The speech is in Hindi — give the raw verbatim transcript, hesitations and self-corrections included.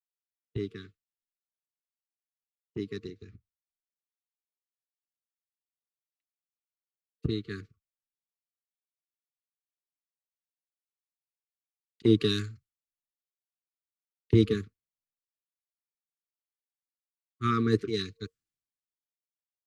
ठीक है, ठीक है, ठीक है, ठीक है, ठीक है, ठीक है। हाँ, मैथिली है।